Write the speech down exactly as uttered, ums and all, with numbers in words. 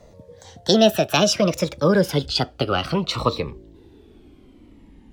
Тиймээс зайлшгүй нөхцөлд өөрөө сольж чаддаг байх нь чухал юм.